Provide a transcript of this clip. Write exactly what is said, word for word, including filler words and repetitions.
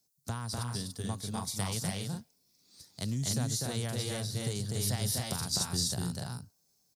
basispunten maximaal stijgen. En nu staat de twee jaar zes tegen de vijftig basispunten aan.